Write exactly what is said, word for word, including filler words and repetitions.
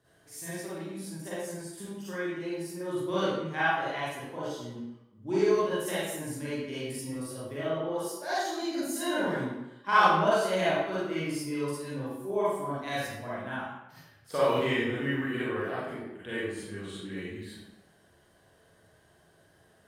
Since for the Houston Texans to trade Davis Mills, but you have to ask the question, will the Texans make Davis Mills available, especially considering how much they have put Davis Mills in the forefront as of right now? So again, let me reiterate, I think Davis Mills should be a Houston.